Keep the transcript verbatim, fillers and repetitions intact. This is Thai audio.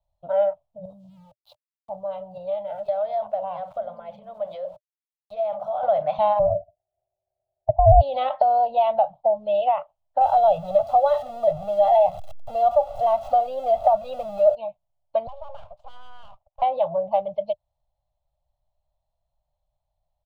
มากประมาณนี้นะแล้วยังแบบนี้ผลไม้ที่นู่นมันเยอะแยมเขาอร่อยไหมใช่ดีนะเออแยมแบบโฮมเมดอ่ะก็อร่อยดีนะเพราะว่ามันเหมือนเนื้ออะไรอ่ะเนื้อพวกราสเบอร์รี่เนื้อสตรอเบอรี่มันเยอะไงมันไม่สมัครชาแค่อย่างเมืองไทยมันจะเป็น